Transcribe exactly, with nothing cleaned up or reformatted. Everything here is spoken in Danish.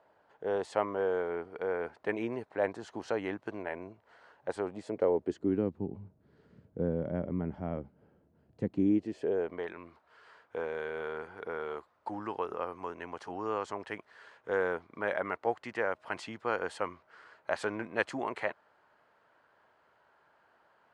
øh, som øh, øh, den ene plante skulle så hjælpe den anden. Altså ligesom der var beskyttere på, øh, at man har tagetes øh, mellem øh, øh, gulerødder mod nematoder og sådan ting. Øh, med, at man brugte de der principper, øh, som altså naturen kan.